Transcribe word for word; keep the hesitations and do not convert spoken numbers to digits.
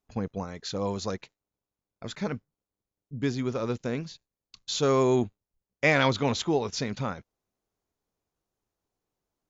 point blank. So I was like, I was kind of busy with other things. So, and I was going to school at the same time.